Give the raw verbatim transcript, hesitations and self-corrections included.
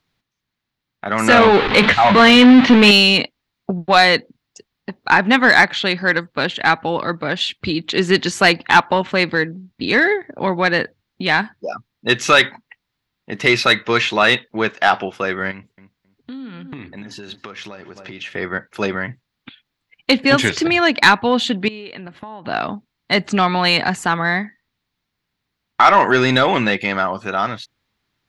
I don't so know. So explain how- to me what, I've never actually heard of Busch Apple or Busch Peach. Is it just like apple flavored beer or what it, yeah? Yeah. It's like, it tastes like Busch Light with apple flavoring. Mm. And this is Busch Light with peach favor- flavoring. It feels to me like apple should be in the fall though. It's normally a summer. I don't really know when they came out with it, honestly.